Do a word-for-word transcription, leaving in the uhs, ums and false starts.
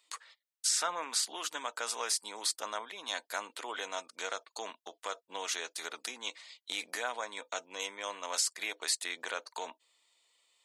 Самым сложным оказалось не установление контроля над городком у подножия твердыни и гаванью одноименного с крепостью и городком,